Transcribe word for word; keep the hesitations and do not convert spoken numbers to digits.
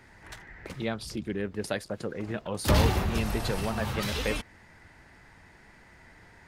Yeah, I'm secretive, just like Special Agent. Also, me and bitch at one night in the face.